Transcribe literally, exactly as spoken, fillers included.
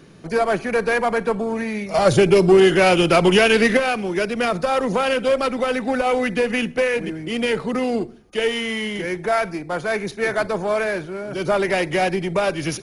Αυτοί θα μας πιούνε το αίμα με το μπουρί. Άσε το μπουρί κάτω, τα μπουριά είναι δικά μου. Γιατί με αυτά ρουφάνε το αίμα του γαλλικού λαού. Η Ντεβίλ Πεν, η Νεχρού και η... Και η Γκάντι, μας τα έχεις πει εκατό φορές. Δεν θα έλεγα η Γκάντι, την πάτησες.